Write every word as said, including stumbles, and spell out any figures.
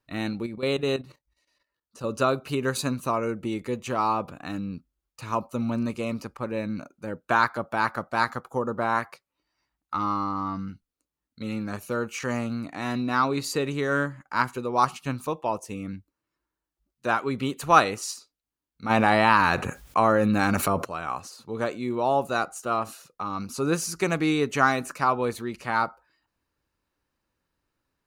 And we waited till Doug Peterson thought it would be a good job and to help them win the game to put in their backup, backup, backup quarterback, um, meaning their third string. And now we sit here after the Washington football team that we beat twice, might I add, are in the N F L playoffs. We'll get you all of that stuff. Um, so this is going to be a Giants-Cowboys recap.